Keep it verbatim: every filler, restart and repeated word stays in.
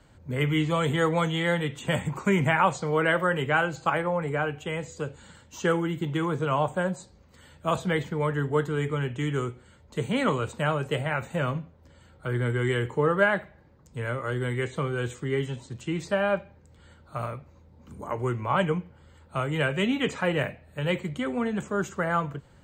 Maybe he's only here one year and he clean house and whatever, and he got his title and he got a chance to show what he can do with an offense. It also makes me wonder, what are they going to do to, to handle this now that they have him? Are they going to go get a quarterback? You know, are they going to get some of those free agents the Chiefs have? Uh, I wouldn't mind them. Uh, you know, they need a tight end, and they could get one in the first round, but